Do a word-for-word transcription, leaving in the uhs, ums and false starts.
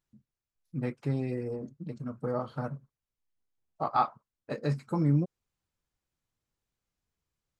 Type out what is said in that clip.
de que, de que no puede bajar. Ah, ah, e- es que con mi